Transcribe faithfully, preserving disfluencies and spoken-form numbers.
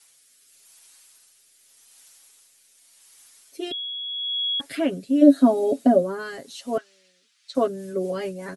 ที่ นักแข่งที่เขาแบบว่าชน ชนรั้ว อย่างเงี้ย